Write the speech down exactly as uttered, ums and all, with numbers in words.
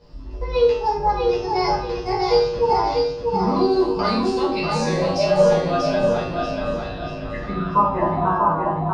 Are you fucking serious?